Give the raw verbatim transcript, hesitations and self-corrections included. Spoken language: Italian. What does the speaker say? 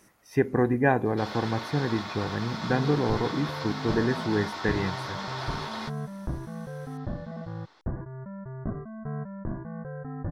Si è prodigato alla formazione dei giovani dando loro il frutto delle sue esperienze.